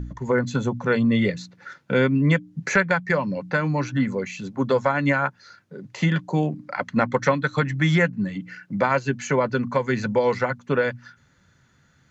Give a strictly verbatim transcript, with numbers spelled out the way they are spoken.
napływające z Ukrainy jest. Nie przegapiono tę możliwość zbudowania kilku, a na początek choćby jednej bazy przyładunkowej zboża, które